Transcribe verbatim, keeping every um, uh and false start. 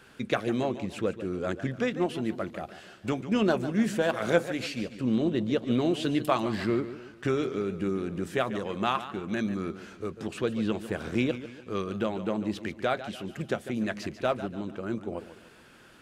carrément qu'il soit euh, inculpé. Non, ce n'est pas le cas. Donc nous, on a voulu faire réfléchir tout le monde et dire non, ce n'est pas un jeu que euh, de, de faire des remarques, même euh, pour soi-disant faire rire, euh, dans, dans des spectacles qui sont tout à fait inacceptables. Je demande quand même qu'on...